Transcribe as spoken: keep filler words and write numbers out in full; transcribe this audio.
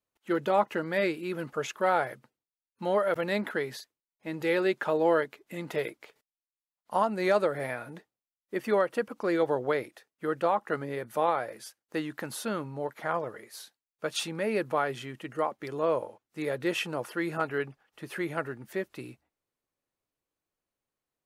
Your doctor may even prescribe more of an increase in daily caloric intake. On the other hand, if you are typically overweight, your doctor may advise that you consume more calories, but she may advise you to drop below the additional three hundred to three hundred fifty